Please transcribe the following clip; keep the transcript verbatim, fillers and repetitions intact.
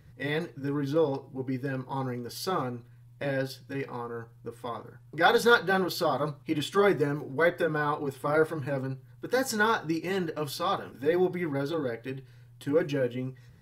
And the result will be them honoring the Son as they honor the Father. God is not done with Sodom. He destroyed them, wiped them out with fire from heaven. But that's not the end of Sodom. They will be resurrected to a judging